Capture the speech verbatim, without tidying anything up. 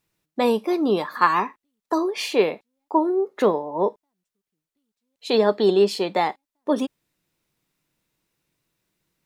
每个女孩都是公主。是由比利时的布里